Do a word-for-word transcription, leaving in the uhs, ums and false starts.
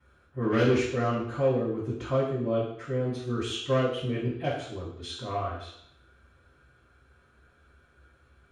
A reddish-brown color with the tiger-like transverse stripes made an excellent disguise.